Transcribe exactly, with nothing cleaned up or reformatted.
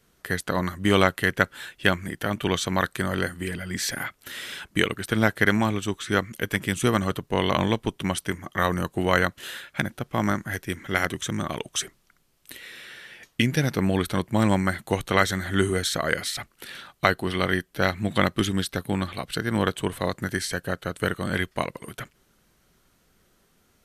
Lääkkeistä on biolääkkeitä ja niitä on tulossa markkinoille vielä lisää. Biologisten lääkkeiden mahdollisuuksia etenkin syövänhoitopuolella on loputtomasti rauniokuvaa ja hänet tapaamme heti lähetyksemme aluksi. Internet on mullistanut maailmamme kohtalaisen lyhyessä ajassa. Aikuisilla riittää mukana pysymistä, kun lapset ja nuoret surfaavat netissä ja käyttävät verkon eri palveluita.